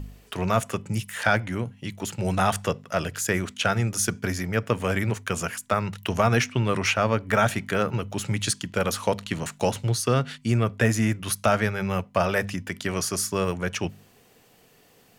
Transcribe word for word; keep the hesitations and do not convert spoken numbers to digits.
астронавтът Ник Хагю и космонавтът Алексей Овчанин да се приземят аварийно в Казахстан. Това нещо нарушава графика на космическите разходки в космоса и на тези доставяне на палети, такива с вече от